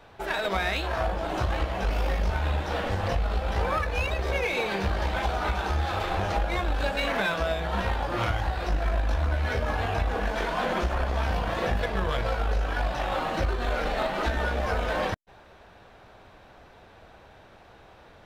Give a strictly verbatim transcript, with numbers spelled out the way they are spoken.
Out of the way. What is he? We haven't done email though. No. Finger away.